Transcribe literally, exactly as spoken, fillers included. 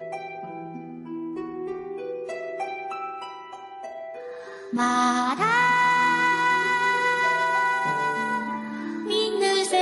まだ